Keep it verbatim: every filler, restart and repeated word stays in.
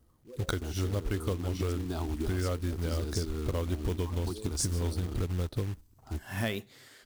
Keďže napríklad môže priradiť nejaké pravdepodobnosti k tým rôznym predmetom. Hej,